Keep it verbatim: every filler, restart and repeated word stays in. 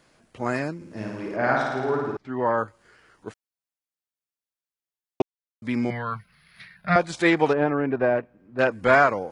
plan, and we ask, Lord, that through our be more uh, just able to enter into that that battle